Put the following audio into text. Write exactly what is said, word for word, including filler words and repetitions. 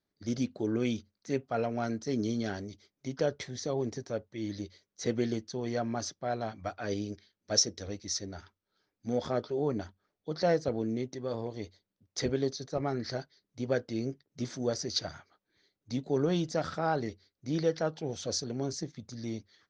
le dikoloi tse palangwang tse nyenyane di tla thusa ho ntshetsa pele tshebeletso ya masepala baahing ba setereke sena. Mokgatlo ona o tla etsa bonnete ba hore tshebeletso tsa mantlha di ba teng di fuwa setjhaba. Dikoloi tsa kgale di ile tla tsoswa selemong se fetileng